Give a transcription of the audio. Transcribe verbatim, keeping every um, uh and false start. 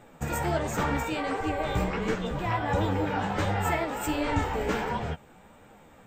Estos corazones tienen fiebre porque a la una se le siente.